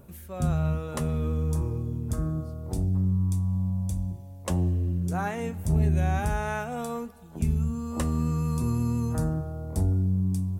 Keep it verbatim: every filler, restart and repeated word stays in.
follows. Life without